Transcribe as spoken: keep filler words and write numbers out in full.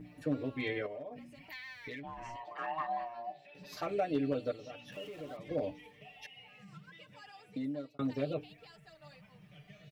종급이에요. 산란 일벌들다 처리를 하고 있는 상태에서